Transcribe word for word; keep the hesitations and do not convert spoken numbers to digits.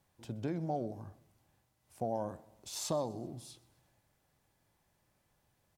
to do more for souls